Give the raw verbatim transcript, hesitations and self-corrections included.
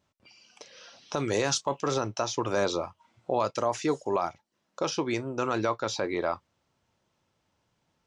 També es pot presentar sordesa o atròfia ocular, que sovint dóna lloc a ceguera.